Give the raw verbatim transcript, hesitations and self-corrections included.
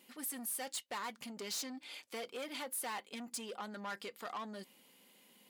It was in such bad condition that it had sat empty on the market for almost